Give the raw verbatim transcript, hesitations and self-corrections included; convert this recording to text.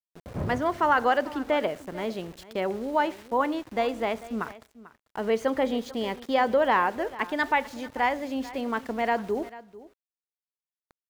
Mas vamos falar agora do que interessa, né, gente? Que é o iPhone dez S Max. A versão que a gente tem aqui é a dourada. Aqui na parte de trás a gente tem uma câmera dupla.